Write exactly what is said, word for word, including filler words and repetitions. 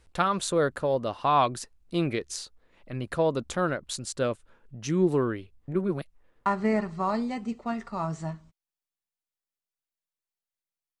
Tom Sawyer called the hogs ingots, and he called the turnips and stuff jewelry. Aver voglia di qualcosa.